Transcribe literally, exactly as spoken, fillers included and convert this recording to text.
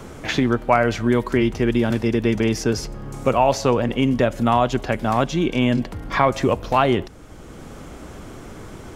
actually requires real creativity on a day-to-day basis, but also an in-depth knowledge of technology and how to apply it